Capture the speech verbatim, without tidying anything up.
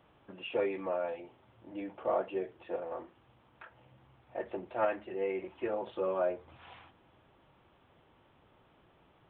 to show you my new project. Um, had some time today to kill, so I